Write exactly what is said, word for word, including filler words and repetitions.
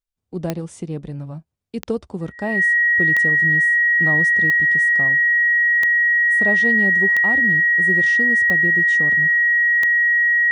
ударил Серебряного, и тот, кувыркаясь, полетел вниз, на острые пики скал. Сражение двух армий завершилось победой черных.